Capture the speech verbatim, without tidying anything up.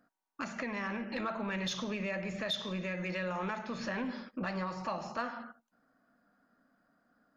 Azkenean, emakumeen eskubideak giza eskubideak direla onartu zen, baina ozta-ozta.